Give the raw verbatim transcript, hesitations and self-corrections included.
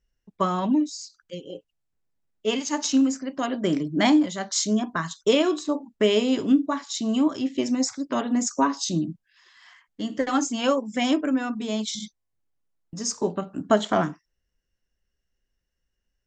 Ocupamos, é, é, ele já tinha o escritório dele, né? Já tinha parte. Eu desocupei um quartinho e fiz meu escritório nesse quartinho. Então, assim, eu venho para o meu ambiente. de- Desculpa, pode falar.